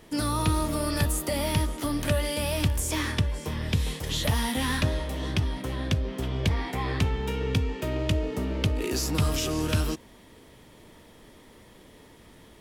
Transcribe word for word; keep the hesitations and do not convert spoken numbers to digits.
Знову над степом пролється жара, і знов журавель.